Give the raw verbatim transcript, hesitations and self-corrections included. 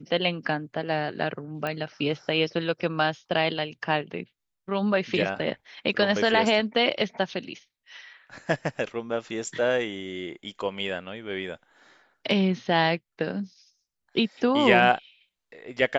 gente le encanta la, la rumba y la fiesta y eso es lo que más trae el alcalde, rumba y fiesta. Ya, Y con rumba y eso la fiesta. gente está feliz. Rumba, fiesta y, y comida, ¿no? Y bebida. Exacto. ¿Y Y tú? ya, eh, ya